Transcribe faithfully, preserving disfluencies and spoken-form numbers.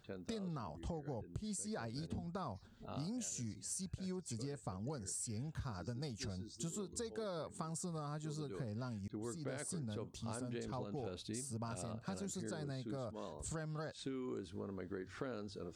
电脑透过 P C I E 通道允许 C P U 直接访问显卡的内存，就是这个方式呢，它就是可以让游戏的性能提升超过 百分之十八，它就是在那个 frame rate。